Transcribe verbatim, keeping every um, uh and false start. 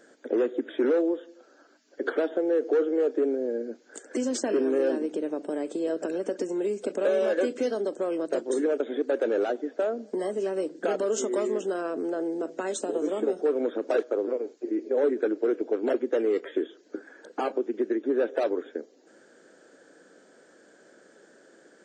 Για χυψηλόγους εκφράσανε κόσμια την... Τι σας έλεγαν δηλαδή, κύριε Βαποράκη, όταν λέτε ότι δημιουργήθηκε πρόβλημα, ε, τι, ποιο ήταν το πρόβλημα? Τα το... προβλήματα σας είπα ήταν ελάχιστα. Ναι, δηλαδή, Κάποιοι... δεν μπορούσε ο κόσμος να, να, να πάει στο αεροδρόμιο. Ο κόσμος να πάει στο αεροδρόμιο, όλη η ταλαιπωρία του Κοσμάκη ήταν η εξής. Από την κεντρική διασταύρωση